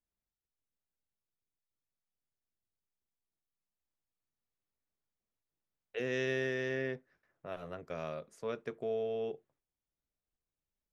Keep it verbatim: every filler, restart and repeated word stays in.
えー、あ、なんか、そうやってこ